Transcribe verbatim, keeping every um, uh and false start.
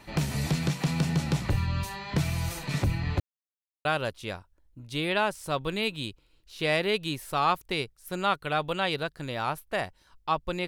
रचेआ जेह्‌ड़ा सभनें गी शैह्‌रै गी साफ ते सन्हाकड़ा बनाई रक्खने आस्तै अपने